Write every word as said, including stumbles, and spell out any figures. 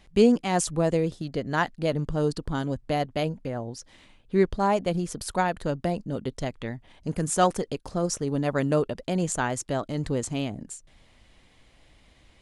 Being asked whether he did not get imposed upon with bad bank bills, he replied that he subscribed to a banknote detector and consulted it closely whenever a note of any size fell into his hands.